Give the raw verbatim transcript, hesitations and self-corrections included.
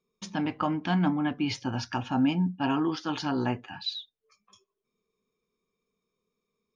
també compten amb una pista d'escalfament per a l'ús dels atletes.